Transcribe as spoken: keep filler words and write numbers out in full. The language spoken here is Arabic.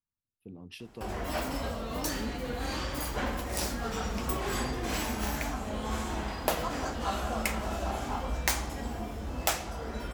في الأنشطة